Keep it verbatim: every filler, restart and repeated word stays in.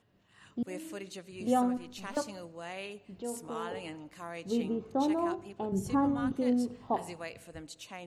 We have footage of you, some of you chatting away, smiling and encouraging check-out people at the supermarket as you wait for them to change